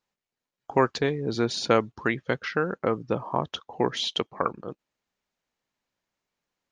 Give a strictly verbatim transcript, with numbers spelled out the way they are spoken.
Corte is a sub-prefecture of the Haute-Corse department.